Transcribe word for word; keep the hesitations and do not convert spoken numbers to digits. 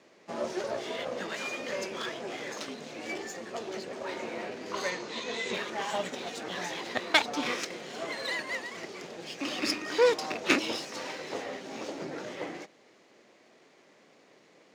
No, I don't think that's why.